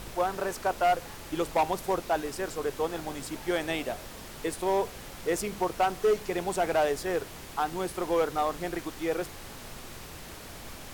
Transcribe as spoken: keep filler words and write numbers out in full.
puedan rescatar y los podamos fortalecer, sobre todo en el municipio de Neira. Esto es importante y queremos agradecer a nuestro gobernador Henry Gutiérrez